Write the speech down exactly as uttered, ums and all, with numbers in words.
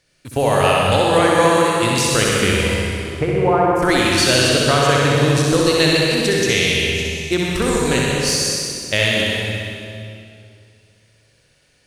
For uh, Mulroy Road in Springfield, K Y three says the project includes building an interchange, improvements, and